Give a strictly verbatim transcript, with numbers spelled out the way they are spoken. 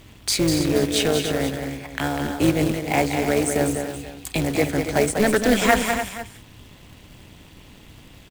to your children, um, even as you raise them in a different place. And number three, have